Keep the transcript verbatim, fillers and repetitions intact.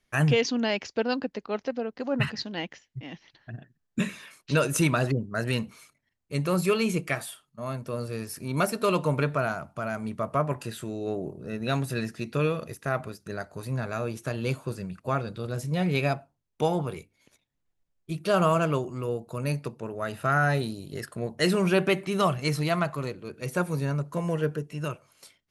Que es una ex, perdón que te corte, pero qué bueno que es una ex. Eh, No, sí, más bien, más bien. Entonces yo le hice caso, ¿no? Entonces, y más que todo lo compré para, para mi papá porque su, eh, digamos, el escritorio está pues de la cocina al lado y está lejos de mi cuarto, entonces la señal llega pobre. Y claro, ahora lo, lo conecto por Wi-Fi y es como, es un repetidor, eso ya me acordé, lo- está funcionando como repetidor.